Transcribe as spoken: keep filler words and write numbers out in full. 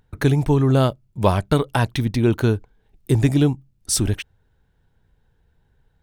snorkelling പോലുള്ള water ആക്റ്റിവിറ്റികൾക്ക് എന്തെങ്കിലും സുരക്ഷ